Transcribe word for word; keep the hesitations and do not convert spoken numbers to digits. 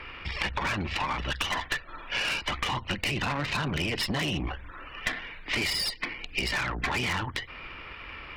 Grandfather clock. The clock that gave our family its name. This is our way out